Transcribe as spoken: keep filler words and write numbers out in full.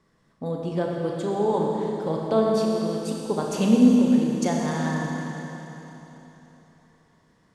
어, 네가 그거 좀 그 어떤 식으로 찍고 막 재밌는 거 그 있잖아.